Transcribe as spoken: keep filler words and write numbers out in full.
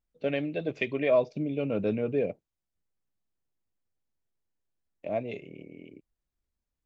döneminde de Fegüli'ye altı milyon ödeniyordu ya. Yani